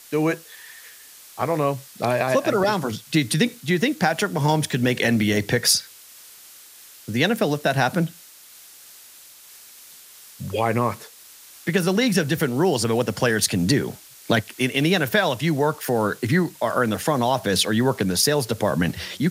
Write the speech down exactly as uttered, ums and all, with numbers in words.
do it. I don't know. I, Flip I, it I, around. For, do, you, do you think? Do you think Patrick Mahomes could make N B A picks? Would the N F L let that happen? Why not? Because the leagues have different rules about what the players can do. Like in, in the N F L, if you work for, if you are in the front office or you work in the sales department, you